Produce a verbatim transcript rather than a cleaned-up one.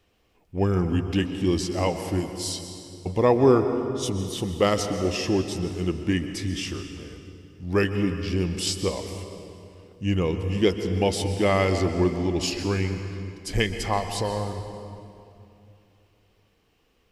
wearing ridiculous outfits, but I wear some, some basketball shorts and a, and a big t-shirt, man. Regular gym stuff. You know, you got the muscle guys that wear the little string tank tops on.